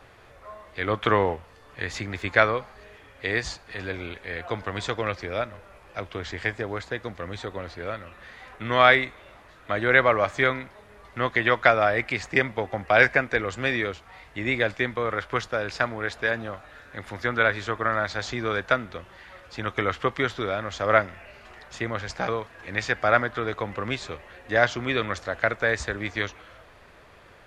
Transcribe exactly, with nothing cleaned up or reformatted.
El otro eh, significado es el, el eh, compromiso con los ciudadanos, autoexigencia vuestra y compromiso con los ciudadanos. No hay mayor evaluación, no que yo cada X tiempo comparezca ante los medios y diga el tiempo de respuesta del SAMUR este año en función de las isócronas ha sido de tanto, sino que los propios ciudadanos sabrán si hemos estado en ese parámetro de compromiso ya asumido en nuestra Carta de Servicios